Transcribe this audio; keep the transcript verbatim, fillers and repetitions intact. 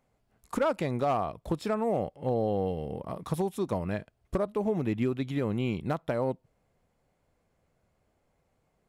クラーケンがこちらの仮想通貨をね、プラットフォームで利用できるようになったよ。